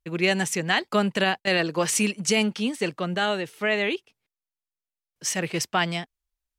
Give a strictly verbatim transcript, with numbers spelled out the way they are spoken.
Seguridad Nacional contra el alguacil Jenkins del condado de Frederick. Sergio España